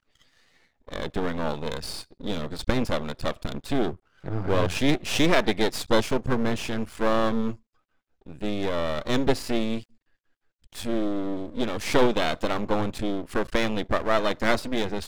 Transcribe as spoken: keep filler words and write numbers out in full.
uh, during all this, you know, because Spain's having a tough time too. Oh, well, yeah. she she had to get special permission from the uh, embassy to, you know, show that that I'm going to for a family part, right? Like there has to be a, a